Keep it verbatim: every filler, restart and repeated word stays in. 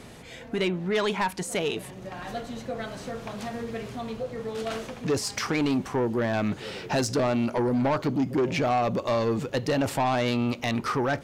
who they really have to save. And, uh, I'd like to just go around the circle and have everybody tell me what your role was. This training program has done a remarkably good job of identifying and correcting